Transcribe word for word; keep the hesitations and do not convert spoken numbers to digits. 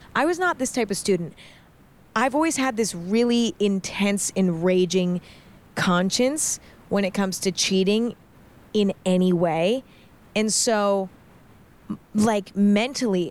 I was not this type of student. I've always had this really intense, enraging conscience when it comes to cheating in any way. And so, like, mentally,